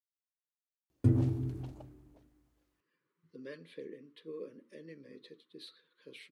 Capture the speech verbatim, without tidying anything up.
The men fell into an animated discussion.